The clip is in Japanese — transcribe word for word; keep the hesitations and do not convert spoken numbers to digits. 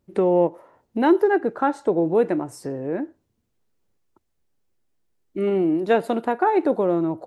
えっと、なんとなく歌詞とか覚えてます？うん。じゃあ、その高いところの